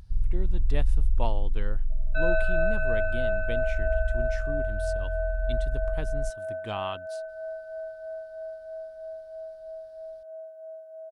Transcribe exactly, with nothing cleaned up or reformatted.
After the death of Balder, Loki never again ventured to intrude himself into the presence of the gods.